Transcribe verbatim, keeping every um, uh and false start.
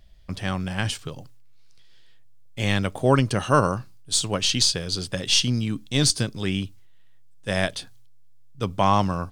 downtown Nashville. And according to her, this is what she says, is that she knew instantly that the bomber